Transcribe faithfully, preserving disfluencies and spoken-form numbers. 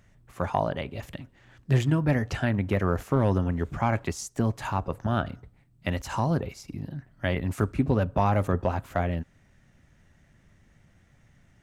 for holiday gifting. There's no better time to get a referral than when your product is still top of mind and it's holiday season, right? And for people that bought over Black Friday,